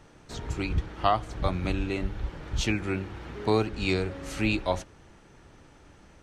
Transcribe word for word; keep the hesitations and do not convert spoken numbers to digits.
treat half a million children per year free of